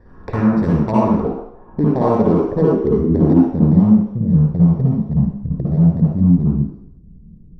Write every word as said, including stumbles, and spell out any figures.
Counting Bible, the Bible is perfect.